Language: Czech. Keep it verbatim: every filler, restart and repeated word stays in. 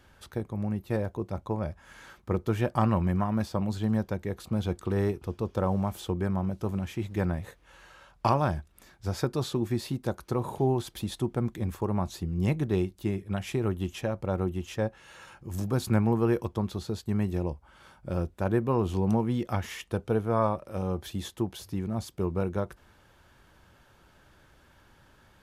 v komunitě jako takové. Protože ano, my máme samozřejmě, tak jak jsme řekli, toto trauma v sobě, máme to v našich genech, ale zase to souvisí tak trochu s přístupem k informacím. Někdy ti naši rodiče a prarodiče vůbec nemluvili o tom, co se s nimi dělo. Tady byl zlomový až teprve přístup Stevena Spielberga.